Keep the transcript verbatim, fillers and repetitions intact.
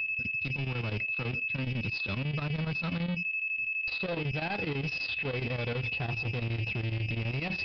people were like turned into stone by him or something? So that is straight out of Castlevania three, the N E S